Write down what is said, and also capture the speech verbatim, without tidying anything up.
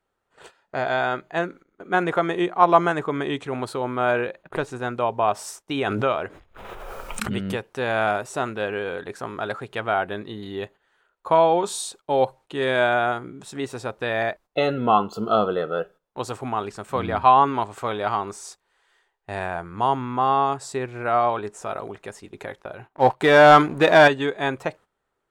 Uh, en människa med y- alla människor med Y-kromosomer plötsligt en dag bara stendör. Mm. Vilket uh, sänder liksom, eller skickar världen i kaos. Och uh, så visar sig att det är en man som överlever. Och så får man liksom följa mm. han, man får följa hans uh, mamma, syrra och lite så här olika sidokaraktärer. Och uh, det är ju en teck